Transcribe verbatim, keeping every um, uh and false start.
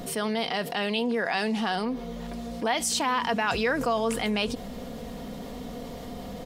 fulfillment of owning your own home. Let's chat about your goals and making